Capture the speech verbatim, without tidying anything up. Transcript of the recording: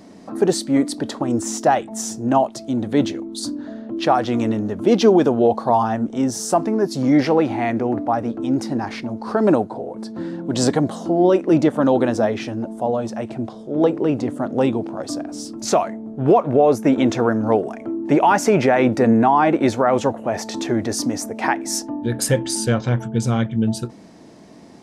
for disputes between states, not individuals. Charging an individual with a war crime is something that's usually handled by the International Criminal Court, which is a completely different organisation that follows a completely different legal process. So, what was the interim ruling? The I C J denied Israel's request to dismiss the case. It accepts South Africa's arguments that